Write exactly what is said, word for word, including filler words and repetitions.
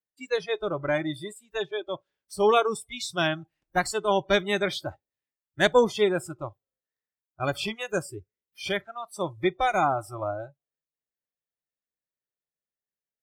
zjistíte, že je to dobré, když zjistíte, že je to v souladu s písmem, tak se toho pevně držte. Nepouštějte se to. Ale všimněte si, všechno, co vypadá zlé,